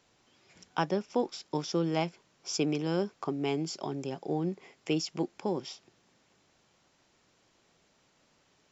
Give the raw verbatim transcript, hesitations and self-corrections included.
other folks also left similar comments on their own Facebook posts